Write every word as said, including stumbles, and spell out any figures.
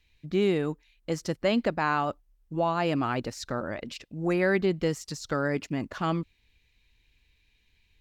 do is to think about, why am I discouraged? Where did this discouragement come from?